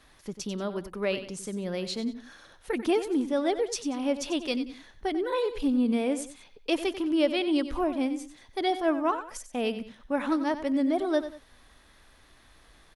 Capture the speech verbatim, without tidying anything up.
Fatima, with great dissimulation. "Forgive me the liberty I have taken, but my opinion is, if it can be of any importance, that if a roc's egg were hung up in the middle of..."